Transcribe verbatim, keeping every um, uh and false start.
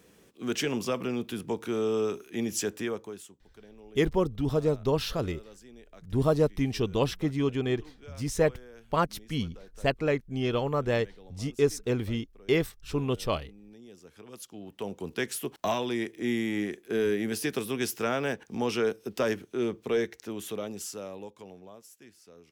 većinom zabrinuti zbog inicijativa koje su pokrenuli. এরপর দু হাজার দশ সালে দু হাজার তিনশো দশ কেজি ওজনের জিস্যাট পাঁচ পি স্যাটেলাইট নিয়ে রওনা দেয় জিএসএলভি এফ শূন্য ছয়। Za Hrvatsku u tom kontekstu, ali i investitor s druge strane može taj projekt u suradnji sa lokalnom vlasti, sa